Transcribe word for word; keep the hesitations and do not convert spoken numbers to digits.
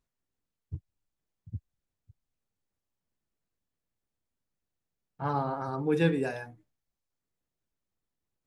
हाँ हाँ, मुझे भी आया।